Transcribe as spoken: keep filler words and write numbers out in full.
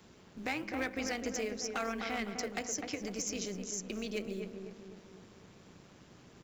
Bank representatives are on hand to execute the decisions immediately.